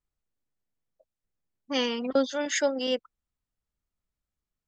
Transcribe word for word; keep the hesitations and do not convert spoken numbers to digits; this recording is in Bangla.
হ্যাঁ, নজরুল সঙ্গীত।